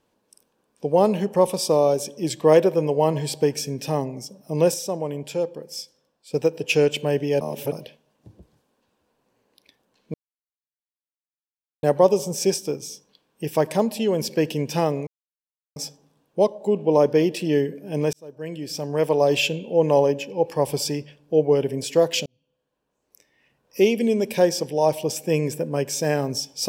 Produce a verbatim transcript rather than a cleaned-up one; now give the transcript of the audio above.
The one who prophesies is greater than the one who speaks in tongues, unless someone interprets, so that the church may be edified. Now, brothers and sisters, if I come to you and speak in tongues, what good will I be to you unless I bring you some revelation or knowledge or prophecy or word of instruction? Even in the case of lifeless things that make sounds,